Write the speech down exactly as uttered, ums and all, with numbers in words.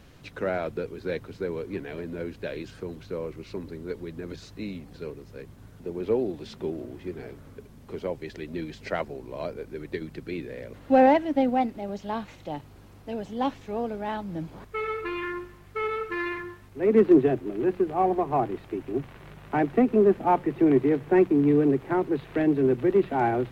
crowd that was there, because they were, you know, in those days film stars was something that we'd never seen, sort of thing. There was all the schools, you know, because obviously news travelled like that, they were due to be there. Wherever they went there was laughter. There was laughter all around them. Ladies and gentlemen, this is Oliver Hardy speaking. I'm taking this opportunity of thanking you and the countless friends in the British Isles